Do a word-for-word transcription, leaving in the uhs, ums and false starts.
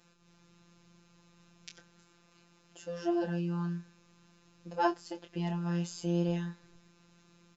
чужой район двадцать первая серия.